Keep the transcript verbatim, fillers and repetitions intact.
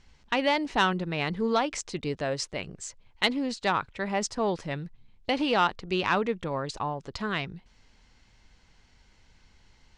I then found a man who likes to do those things, and whose doctor has told him that he ought to be out of doors all the time.